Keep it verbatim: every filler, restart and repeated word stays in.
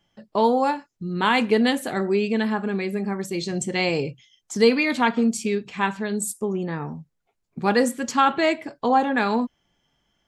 Oh my goodness, are we going to have an amazing conversation today? Today we are talking to Catherine Spallino. What is the topic? Oh, I don't know.